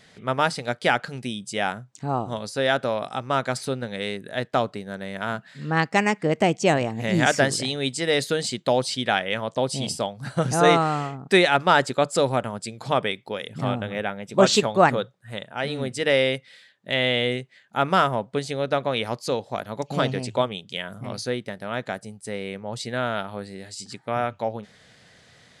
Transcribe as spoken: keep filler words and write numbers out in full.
妈妈先甲囝囥伫伊家，吼、哦，所以啊，都阿嬷甲孙两个爱斗阵安尼啊。嘛，敢若隔代教养的意思。啊，但是因为即个孙是赌起来的吼，赌气爽，所以对阿嬷一个做法吼，真看袂过，吼、哦，两个人的一个冲突，嘿，啊，因为即、這個。嗯诶、欸，阿嬷吼本身我当讲伊晓做法，吼，佮看到一寡物件，吼，所以常常来加真济模型啊，或是还是一寡股份。